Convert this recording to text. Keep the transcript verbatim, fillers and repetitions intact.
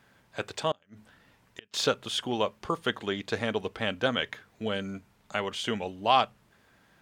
At the time, it set the school up perfectly to handle the pandemic when I would assume a lot